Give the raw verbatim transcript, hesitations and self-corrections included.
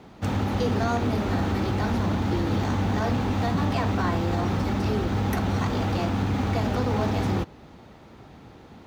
อีกรอบหนึ่งอ่ะมันอีกตั้งสองปีอ่ะแล้วแล้วถ้าแกไปแล้วฉันจะอยู่กับใครอ่ะแกแกก็รู้ว่าแกสนิท